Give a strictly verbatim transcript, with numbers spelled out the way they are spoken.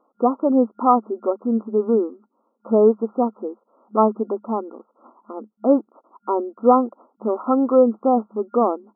Jack and his party got into the room, closed the shutters, lighted the candles, and ate and drank till hunger and thirst were gone.